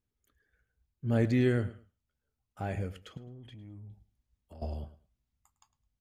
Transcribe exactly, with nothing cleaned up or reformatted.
My dear, I have told you all.